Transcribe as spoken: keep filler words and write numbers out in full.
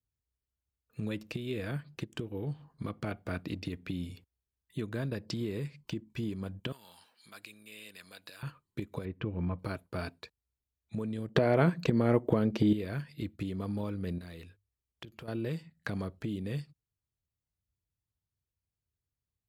Ngwec ki yeya ki tuko mapatpat idye pii. Uganda tye ki pii madongo ma gingene mada pi kwayi tuko mapatpat. Muni otara gimaro kwang ki yeya i pii mamol me Nile tutwalle ka ma piine